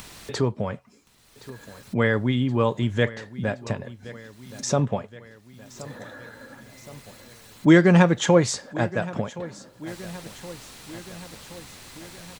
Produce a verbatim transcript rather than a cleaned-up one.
to a point where we will evict that tenant at some point. We are going to have a choice at that point.